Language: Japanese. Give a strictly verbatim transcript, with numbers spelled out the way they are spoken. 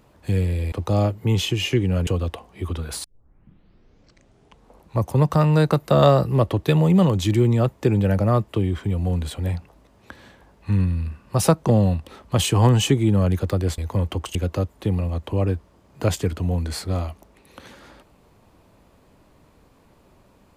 えー、とか民主主義の象徴だということです。まあ、この考え方、まあ、とても今の時流に合ってるんじゃないかなというふうに思うんですよね。うんまあ、昨今、まあ、資本主義のあり方ですね、この特徴型っていうものが問われ出していると思うんですが、